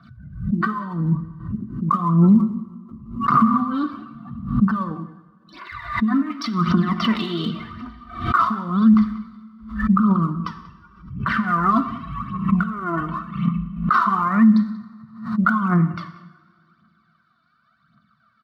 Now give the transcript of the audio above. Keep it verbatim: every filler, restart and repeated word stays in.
Go, go, cool, go. Number two for letter A. Cold, gold. Curl, girl. Hard, guard.